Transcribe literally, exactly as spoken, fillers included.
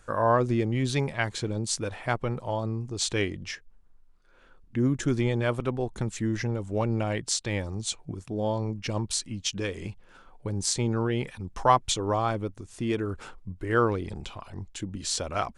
are the amusing accidents that happen on the stage. Due to the inevitable confusion of one-night stands with long jumps each day, when scenery and props arrive at the theater barely in time to be set up,